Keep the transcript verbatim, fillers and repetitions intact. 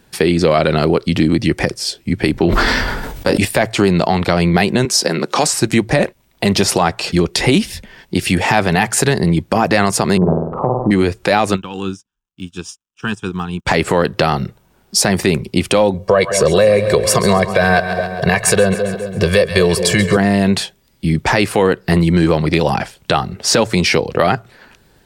fees, or I don't know what you do with your pets, you people. But you factor in the ongoing maintenance and the costs of your pet. And just like your teeth, if you have an accident and you bite down on something, you were one thousand dollars, you just transfer the money, pay for it, done. Same thing. If dog breaks a leg or something like that, an accident, the vet bill's two grand, you pay for it and you move on with your life. Done. Self-insured, right?